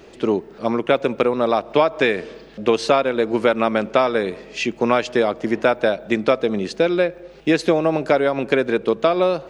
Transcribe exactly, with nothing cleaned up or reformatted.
Am lucrat împreună la toate dosarele guvernamentale și cunoaște activitatea din toate ministerele. Este un om în care eu am încredere totală.